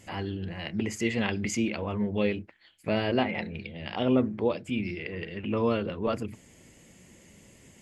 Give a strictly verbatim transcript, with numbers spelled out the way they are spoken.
على البلاي ستيشن، على البي سي او على الموبايل. فلا يعني اغلب وقتي اللي هو وقت